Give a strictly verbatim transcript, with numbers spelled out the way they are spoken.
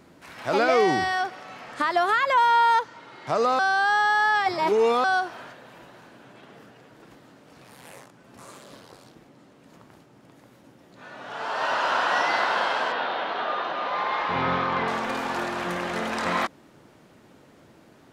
Hello. Hello, hello. Hello. Hello.